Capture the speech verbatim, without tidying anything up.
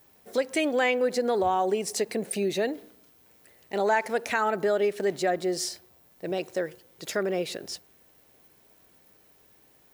Conflicting language in the law leads to confusion and a lack of accountability for the judges that make their determinations.